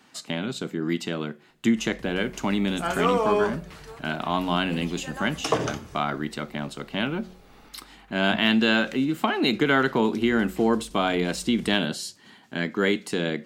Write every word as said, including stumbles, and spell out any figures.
Canada. So if you're a retailer, do check that out. twenty minute training program uh, online in English and French uh, by Retail Council of Canada. Uh, and uh, you finally a good article here in Forbes by uh, Steve Dennis. Uh, great, uh,